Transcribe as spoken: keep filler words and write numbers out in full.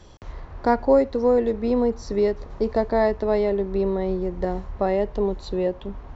какой твой любимый цвет и какая твоя любимая еда по этому цвету